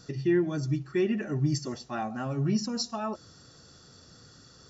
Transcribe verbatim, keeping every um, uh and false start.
Here was we created a resource file. Now a resource file